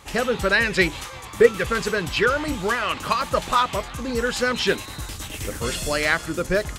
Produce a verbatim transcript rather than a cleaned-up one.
Kevin Fidanzi. Big defensive end Jeremy Brown caught the pop up for the interception. The first play after the pick,